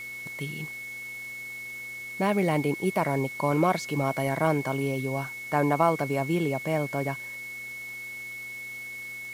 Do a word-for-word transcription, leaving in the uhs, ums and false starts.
Marylandin itärannikko on marskimaata ja rantaliejua, täynnä valtavia viljapeltoja,